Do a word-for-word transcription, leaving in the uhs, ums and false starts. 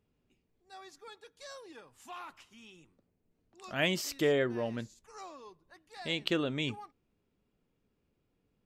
Now he's going to kill you. Fuck him. Look, I ain't scared, Roman. He ain't killing me.